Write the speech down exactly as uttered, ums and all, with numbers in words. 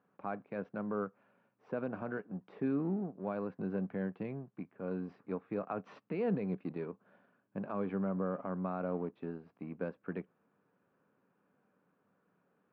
podcast number seven hundred two, Why Listen to Zen Parenting, because you'll feel outstanding if you do. And always remember our motto, which is the best predictor